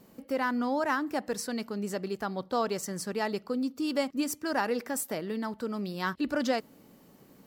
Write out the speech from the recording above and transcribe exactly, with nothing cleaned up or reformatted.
Permetteranno ora anche a persone con disabilità motorie, sensoriali e cognitive di esplorare il castello in autonomia. Il progetto